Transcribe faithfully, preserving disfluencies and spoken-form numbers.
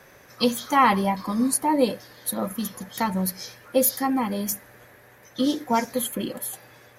Esta área consta de sofisticados escáneres y cuartos fríos.